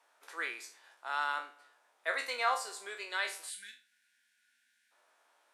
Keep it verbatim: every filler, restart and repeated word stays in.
threes. Um, everything else is moving nice and smooth.